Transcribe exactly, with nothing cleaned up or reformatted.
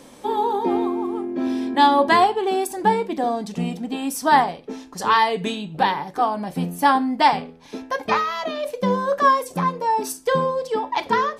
Now baby listen, baby, don't you treat me this way, 'cause I'll be back on my feet someday. But daddy, if you do, 'cause it's understood, you ain't got